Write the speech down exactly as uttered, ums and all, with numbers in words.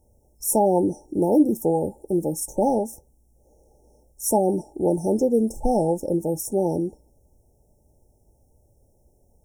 Psalm ninety-four and verse twelve, Psalm one hundred twelve and verse one,